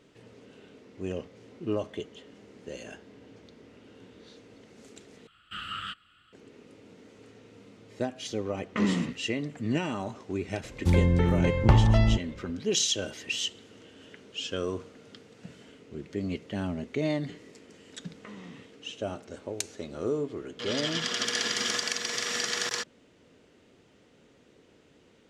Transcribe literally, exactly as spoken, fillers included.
we'll lock it there. That's the right distance in. Now we have to get the right distance in from this surface. So we bring it down again, start the whole thing over again.